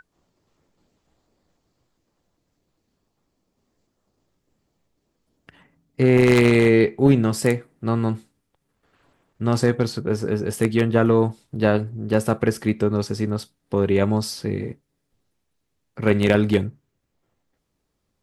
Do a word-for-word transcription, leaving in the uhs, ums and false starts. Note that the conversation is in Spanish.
Eh, uy, no sé, no, no, no sé, pero es- es- es- este guión ya lo, ya, ya está prescrito, no sé si nos podríamos eh, reñir al guión.